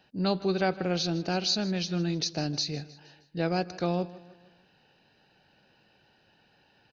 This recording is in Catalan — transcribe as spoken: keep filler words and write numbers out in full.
No podrà presentar-se més d'una instància, llevat que òpte per una altra.